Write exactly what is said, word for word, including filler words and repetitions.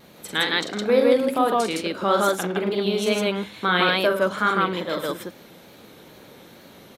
tonight, which I'm really looking forward to because I'm going to be using my vocal harmony pedal for